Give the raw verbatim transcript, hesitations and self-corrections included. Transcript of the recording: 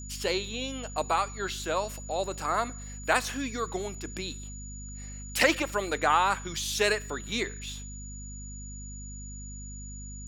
saying about yourself all the time, that's who you're going to be. Take it from the guy who said it for years.